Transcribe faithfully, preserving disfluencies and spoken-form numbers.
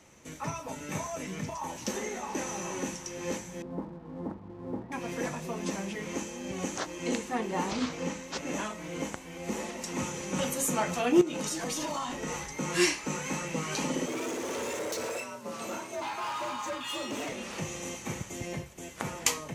I'm a party boss. I forgot my phone charger. Is your phone dying? No. That's a smartphone. You need to charge it a lot.